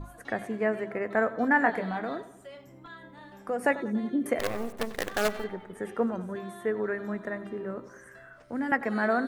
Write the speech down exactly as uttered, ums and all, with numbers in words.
casillas de Querétaro. Una la quemaron, cosa que nunca se había visto en Querétaro porque pues es como muy seguro y muy tranquilo. Una la quemaron